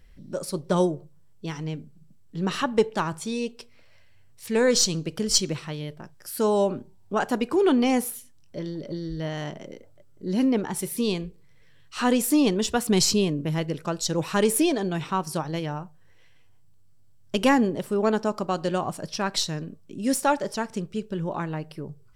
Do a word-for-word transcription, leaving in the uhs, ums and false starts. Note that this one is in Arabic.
بقصد ضوء، يعني المحبة بتعطيك flourishing بكل شيء بحياتك. so وقتها بيكونوا الناس اللي هن مؤسسين حريصين مش بس ماشيين بهذه الكالتشر وحريصين انه يحافظوا عليها. again if we want to talk about the law of attraction, you start attracting people who are like you.